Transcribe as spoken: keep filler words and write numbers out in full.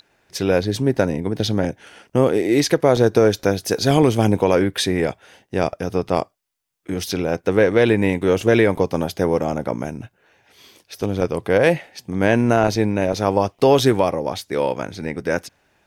Silleen siis mitä niin kuin, mitä se meidän? No iskä pääsee töistä ja se, se haluaisi vähän niin kuin olla yksin ja, ja, ja tota, just silleen, että veli niin kuin, jos veli on kotona, sitten ei voida ainakaan mennä. Sitten oli se, että okei, sitten me mennään sinne ja se avaa tosi varovasti oven. Se niin kuin, tiedät,